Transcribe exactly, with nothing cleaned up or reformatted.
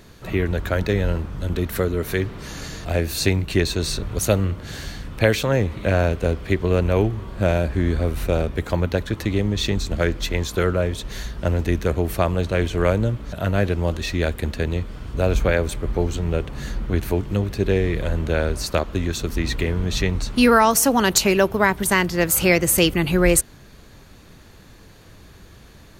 here in the county and indeed further afield. I've seen cases within, personally, uh, that people I know uh, who have uh, become addicted to game machines and how it changed their lives and indeed their whole family's lives around them. And I didn't want to see that continue. That is why I was proposing that we'd vote no today and uh, stop the use of these gaming machines. You were also one of two local representatives here this evening who raised